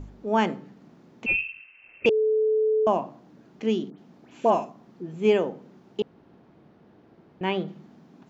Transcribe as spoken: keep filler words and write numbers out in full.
one, four, three, four, zero, eight, nine.